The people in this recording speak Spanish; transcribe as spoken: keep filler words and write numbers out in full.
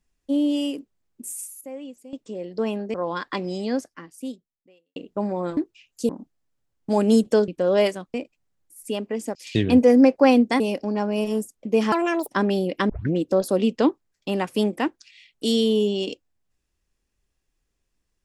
Y se dice que el duende roba a niños así, de, como monitos y todo eso. Siempre está. Sí, entonces me cuentan que una vez dejaron a mi amiguito solito en la finca y